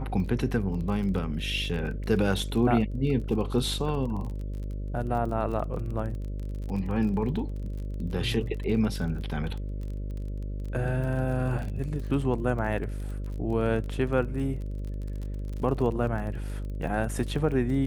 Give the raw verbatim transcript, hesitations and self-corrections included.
كومبيتيتيف اونلاين بقى، مش بتبقى ستوري لا يعني، بتبقى قصة لا لا لا اونلاين. اونلاين برضو؟ ده مم. شركة ايه مثلا اللي بتعملها؟ آه اللي تلوز والله ما عارف، وتشيفرلي برضو والله ما عارف يعني. بس تشيفرلي دي